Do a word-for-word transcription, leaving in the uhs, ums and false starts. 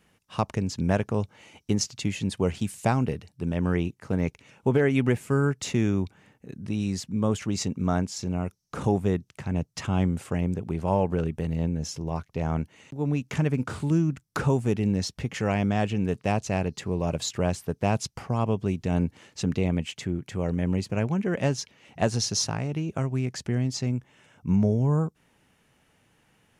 Hopkins Medical Institutions, where he founded the Memory Clinic. Well, Barry, you refer to these most recent months in our COVID kind of time frame that we've all really been in, this lockdown. When we kind of include COVID in this picture, I imagine that that's added to a lot of stress, that that's probably done some damage to, to our memories. But I wonder, as as a society, are we experiencing more